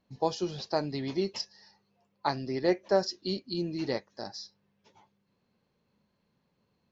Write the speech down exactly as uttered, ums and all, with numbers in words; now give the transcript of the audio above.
Els impostos estan dividits en directes i indirectes.